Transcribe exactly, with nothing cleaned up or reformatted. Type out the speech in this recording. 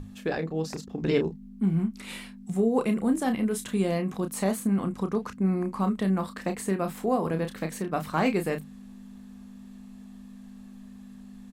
für ein großes Problem. Mhm. Wo in unseren industriellen Prozessen und Produkten kommt denn noch Quecksilber vor oder wird Quecksilber freigesetzt?